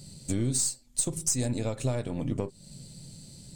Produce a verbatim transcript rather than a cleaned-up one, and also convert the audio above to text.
Nervös zupft sie an ihrer Kleidung und über